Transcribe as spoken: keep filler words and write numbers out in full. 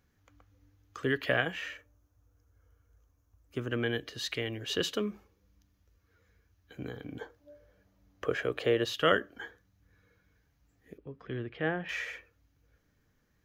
Clear cache. Give it a minute to scan your system, and then push OK to start. It will clear the cache.